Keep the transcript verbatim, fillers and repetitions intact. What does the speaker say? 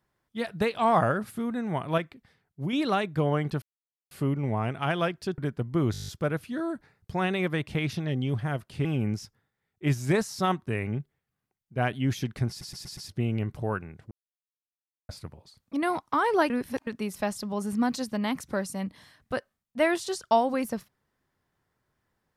Yeah, they are Food and Wine. Like, we like going to Food and Wine. I like to do it at the booths. But if you're planning a vacation and you have kids, is this something that you should consider being important? Festivals. You know, I like these festivals as much as the next person, but there's just always a